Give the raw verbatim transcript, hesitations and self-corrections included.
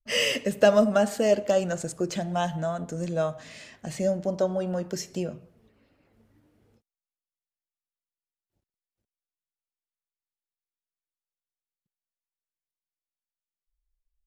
estamos más cerca y nos escuchan más, ¿no? Entonces lo, ha sido un punto muy, muy positivo.